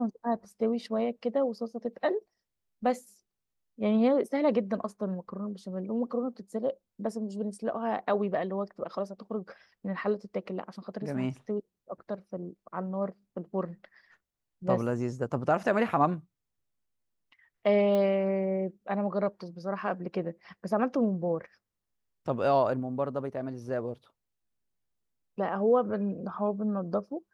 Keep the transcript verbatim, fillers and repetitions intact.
اسيبها تستوي شويه كده والصلصه تتقل بس. يعني هي سهله جدا اصلا المكرونه بالبشاميل، المكرونه بتتسلق بس مش بنسلقها قوي بقى اللي هو تبقى خلاص هتخرج من الحله تتاكل، لا عشان خاطر لسه جميل. هتستوي اكتر في ال... على النار في الفرن طب بس. لذيذ ده. طب بتعرفي تعملي حمام؟ آه انا ما جربتش بصراحه قبل كده، بس عملت ممبار. طب اه الممبار ده بيتعمل ازاي برضه؟ لا هو بن... هو بننضفه